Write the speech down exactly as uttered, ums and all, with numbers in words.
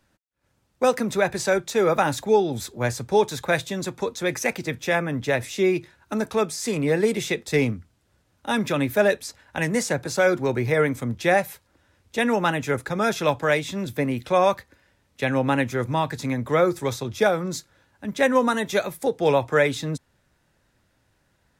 Welcome to episode two of Ask Wolves, where supporters' questions are put to Executive Chairman Jeff Shi and the club's senior leadership team. I'm Johnny Phillips, and in this episode we'll be hearing from Jeff, General Manager of Commercial Operations Vinnie Clark, General Manager of Marketing and Growth Russell Jones, and General Manager of Football Operations.